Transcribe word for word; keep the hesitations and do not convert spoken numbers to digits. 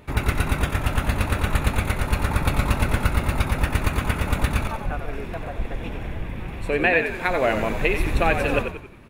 So we made a Palaware in one piece. We tried to look